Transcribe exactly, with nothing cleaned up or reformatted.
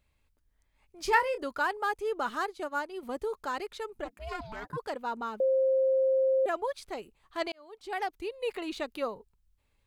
જ્યારે દુકાનમાંથી બહાર જવાની વધુ કાર્યક્ષમ પ્રક્રિયા લાગુ કરવામાં આવી, ત્યારે મને રમૂજ થઈ અને હું ઝડપથી નીકળી શક્યો.